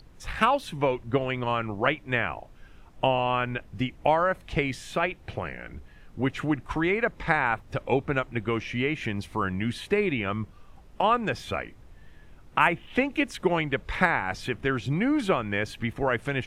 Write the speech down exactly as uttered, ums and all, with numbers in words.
House vote going on right now on the R F K site plan, which would create a path to open up negotiations for a new stadium on the site. I think it's going to pass. If there's news on this before I finish